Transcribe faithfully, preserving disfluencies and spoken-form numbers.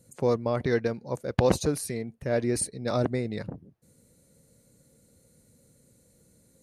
for martyrdom of Apostle Saint Thaddeus in Armenia.